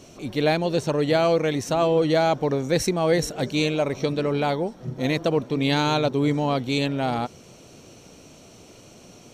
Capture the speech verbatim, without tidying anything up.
Y que la hemos desarrollado y realizado ya por décima vez aquí en la región de los lagos. En esta oportunidad la tuvimos aquí en la